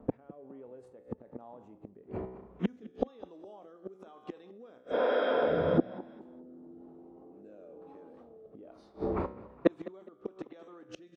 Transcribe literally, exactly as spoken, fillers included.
how realistic the technology can be. You can play in the water without getting wet. No kidding. Yes. Have you ever put together a jigsaw